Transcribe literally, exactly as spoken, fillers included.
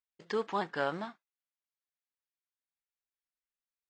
point com